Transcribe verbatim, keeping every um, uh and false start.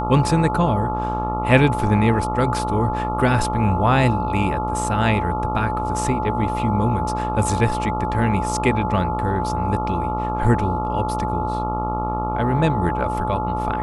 Once in the car, headed for the nearest drugstore, grasping wildly at the side or at the back of the seat every few moments as the district attorney skidded round curves and literally hurdled obstacles. I remembered a forgotten fact.